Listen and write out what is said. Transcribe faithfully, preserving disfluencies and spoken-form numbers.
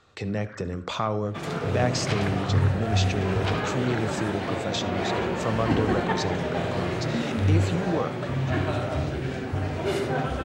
connect and empower backstage and administrative and creative theater professionals from underrepresented backgrounds. If you work